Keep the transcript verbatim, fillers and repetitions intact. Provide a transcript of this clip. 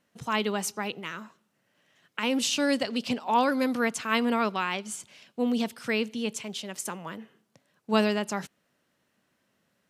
apply to us right now. I am sure that we can all remember a time in our lives when we have craved the attention of someone, whether that's our